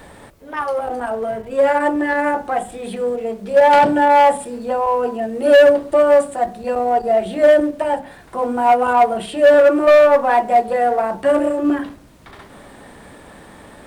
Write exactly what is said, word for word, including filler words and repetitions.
Nala-nala Diana, Passi-Júlia Diana, Sioia Milton, Satioia Junta, Kumavalo Shirmo, Vadagela Perma.